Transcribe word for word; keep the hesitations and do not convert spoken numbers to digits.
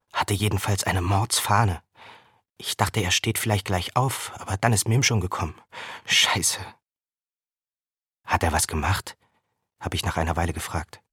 hatte jedenfalls eine Mordsfahne. Ich dachte, er steht vielleicht gleich auf, aber dann ist Mim schon gekommen. Scheiße. Hat er was gemacht? Habe ich nach einer Weile gefragt.